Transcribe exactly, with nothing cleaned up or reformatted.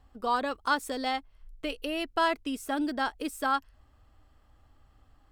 गौरव हासल ऐ ते एह् भारती संघ दा हिस्सा